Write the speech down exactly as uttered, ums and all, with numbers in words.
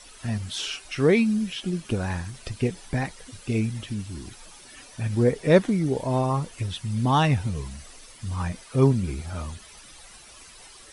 I am strangely glad to get back again to you, and wherever you are is my home, my only home.